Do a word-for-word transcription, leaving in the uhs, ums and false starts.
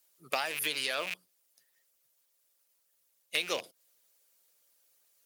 by video. Engel.